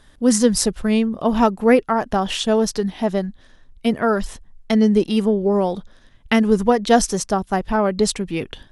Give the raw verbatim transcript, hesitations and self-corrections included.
Wisdom supreme, O how great art thou showest in heaven, in earth, and in the evil world, and with what justice doth thy power distribute.